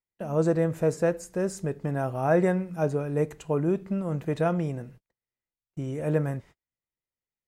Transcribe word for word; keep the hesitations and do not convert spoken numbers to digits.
und außerdem versetzt es mit Mineralien, also Elektrolyten und Vitaminen. Die Elemente